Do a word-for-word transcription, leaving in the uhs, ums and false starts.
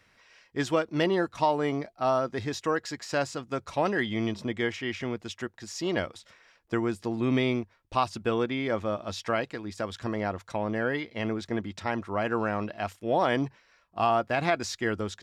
is what many are calling uh, the historic success of the culinary union's negotiation with the Strip casinos. There was the looming possibility of a, a strike, at least that was coming out of culinary, and it was going to be timed right around F one. Uh, that had to scare those